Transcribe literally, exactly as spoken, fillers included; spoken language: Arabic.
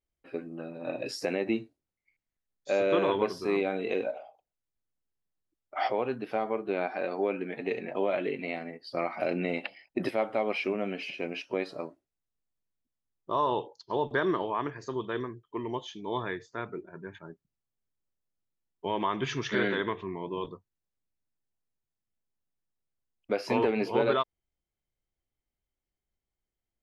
في ال- السنة دي. بس آه، طلعوا برضه بس يا عم. يعني حوار الدفاع برضه هو اللي مقلقني، هو قلقني يعني صراحة، ان الدفاع بتاع برشلونة مش مش كويس قوي. اه هو بيعمل، هو عامل حسابه دايما في كل ماتش ان هو هيستقبل اهداف عادي. هو ما عندوش مشكله امم تقريبا في الموضوع ده. بس انت هو بالنسبة هو لك بيلعب.